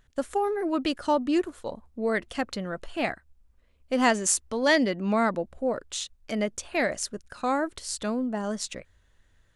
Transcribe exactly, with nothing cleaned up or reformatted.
The former would be called beautiful were it kept in repair. It has a splendid marble porch and a terrace with carved stone balustrade.